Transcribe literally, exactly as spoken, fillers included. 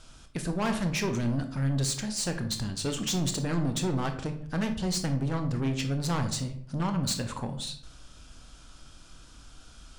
If the wife and children are in distressed circumstances, which seems to be only too likely, I may place them beyond the reach of anxiety, anonymously of course.